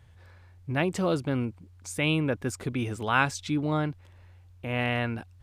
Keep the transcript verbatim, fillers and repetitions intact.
Naito has been saying that this could be his last G one, and